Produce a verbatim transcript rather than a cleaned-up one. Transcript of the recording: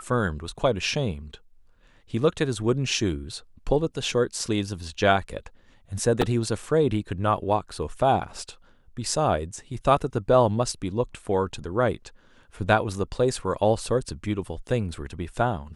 confirmed, was quite ashamed. He looked at his wooden shoes, pulled at the short sleeves of his jacket, and said that he was afraid he could not walk so fast. Besides, he thought that the bell must be looked for to the right, for that was the place where all sorts of beautiful things were to be found.